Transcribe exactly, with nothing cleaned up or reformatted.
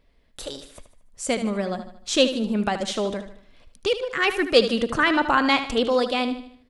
"Keith," said Marilla, shaking him by the shoulder, "didn't I forbid you to climb up on that table again?